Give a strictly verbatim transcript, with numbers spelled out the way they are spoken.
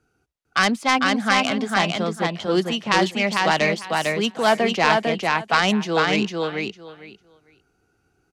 I'm snagging I'm high-end essentials like cozy cashmere sweaters, sweaters, sleek leather jackets, fine jewelry, jewelry.